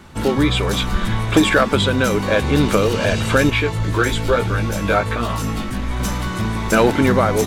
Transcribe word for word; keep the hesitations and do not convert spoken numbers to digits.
resource, please drop us a note at info at friendship grace brethren dot com. Now open your Bible